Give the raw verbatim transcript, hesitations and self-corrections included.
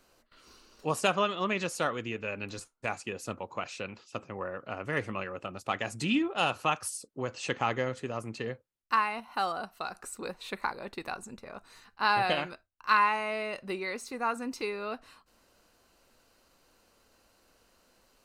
Well, Steph, let me, let me just start with you then and just ask you a simple question, something we're uh, very familiar with on this podcast. Do you uh, fucks with Chicago two thousand two? I hella fucks with Chicago two thousand two. Um, okay. I, the year is two thousand two.